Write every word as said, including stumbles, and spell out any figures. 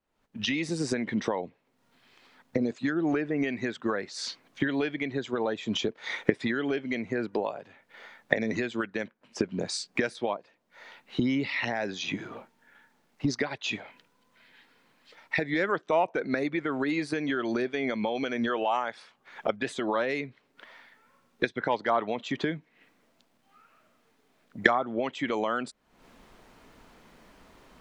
Jesus is in control. And if you're living in His grace, if you're living in His relationship, if you're living in His blood and in His redemptiveness, guess what? He has you. He's got you. Have you ever thought that maybe the reason you're living a moment in your life of disarray is because God wants you to? God wants you to learn